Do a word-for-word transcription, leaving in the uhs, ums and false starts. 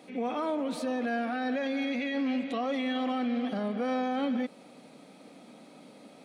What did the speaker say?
وأرسل عليهم طيرا أبابيل